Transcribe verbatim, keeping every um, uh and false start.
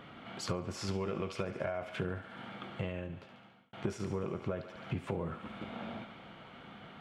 So this is what it looks like after, and this is what it looked like before.